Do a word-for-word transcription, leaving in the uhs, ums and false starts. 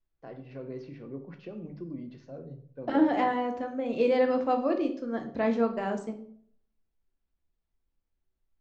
vontade de jogar esse jogo. Eu curtia muito o Luigi, sabe? Ah, Também. ah, eu também. Ele era meu favorito, né, pra jogar. Eu sempre